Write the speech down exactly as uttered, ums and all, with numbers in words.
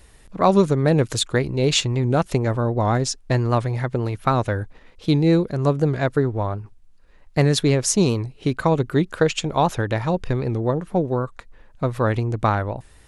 But although the men of this great nation knew nothing of our wise and loving Heavenly Father, He knew and loved them every one. And as we have seen, He called a Greek Christian author to help Him in the wonderful work of writing the Bible.